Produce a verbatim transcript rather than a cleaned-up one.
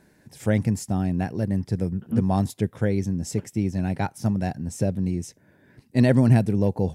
Frankenstein. That led into the, the monster craze in the sixties, and I got some of that in the seventies. And everyone had their local